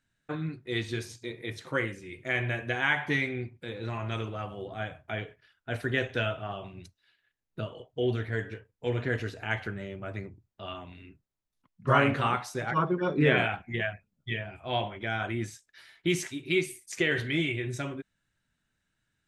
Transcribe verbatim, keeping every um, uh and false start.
is just it, it's crazy, and the, the acting is on another level. I I I forget the um the older character older character's actor name. I think um Brian Cox. The actor. About? Yeah. yeah, yeah, yeah. Oh my God, he's he's he scares me in some of the